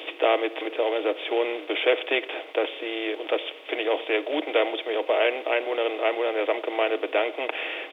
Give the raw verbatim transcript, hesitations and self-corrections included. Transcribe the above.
damit mit der Organisation beschäftigt, dass sie, und das finde ich auch sehr gut, und da muss ich mich auch bei allen Einwohnerinnen und Einwohnern der Samtgemeinde bedanken,